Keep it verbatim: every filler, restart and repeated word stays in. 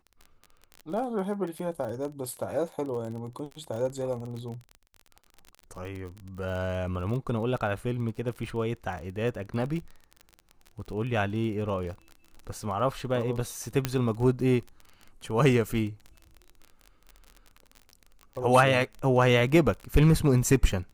لا انا بحب اللي فيها تعقيدات، بس تعقيدات حلوه يعني، ما تكونش تعقيدات زياده عن اللزوم. طيب آه، ما انا ممكن اقول لك على فيلم كده فيه شويه تعقيدات اجنبي وتقول لي عليه ايه رايك. بس معرفش بقى ايه، خلاص. بس تبذل مجهود ايه شويه فيه. هو خلاص قول. هيع... هو هيعجبك، فيلم اسمه انسبشن.